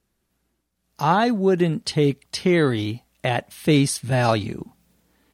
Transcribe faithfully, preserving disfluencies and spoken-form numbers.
I wouldn't take Terry at face value.